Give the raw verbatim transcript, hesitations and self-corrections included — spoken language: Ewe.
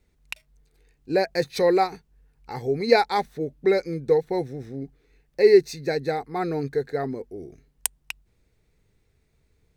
Le etsɔ la, ahomya aƒo kple ŋdɔ ƒe ʋuʋu eye tsidzadza manɔ ŋkekea me o.